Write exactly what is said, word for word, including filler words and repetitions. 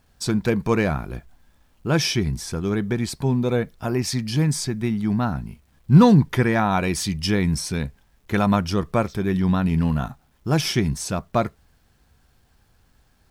in tempo reale. La scienza dovrebbe rispondere alle esigenze degli umani, non creare esigenze che la maggior parte degli umani non ha. La scienza par-